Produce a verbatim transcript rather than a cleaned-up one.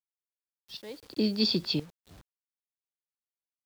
шесть из десяти